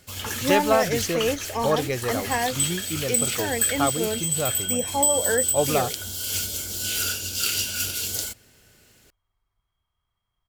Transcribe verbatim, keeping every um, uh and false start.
जेब्ला बिसोर हर गेजेराव बिनि इमेलफोरखौ थाबै फिन होआखैमोन अब्ला